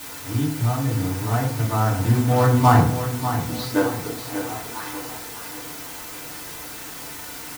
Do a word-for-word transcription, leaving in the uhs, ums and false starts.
We come in the light of our newborn life.